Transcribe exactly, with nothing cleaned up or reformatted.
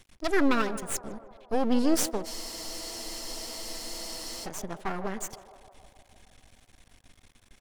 Never mind this one. It will be useful to the far west.